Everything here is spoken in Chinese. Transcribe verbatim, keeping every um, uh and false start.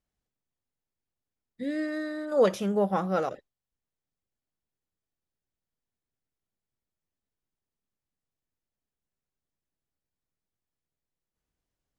嗯，我听过黄鹤楼。